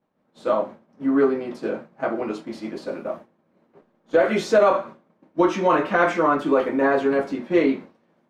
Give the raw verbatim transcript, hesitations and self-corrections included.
So you really need to have a Windows P C to set it up. So after you set up what you want to capture onto like a N A S or an F T P,